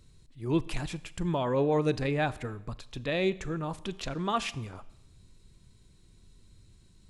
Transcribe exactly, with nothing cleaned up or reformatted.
You'll catch it tomorrow or the day after, but today turn off to Czermashnia.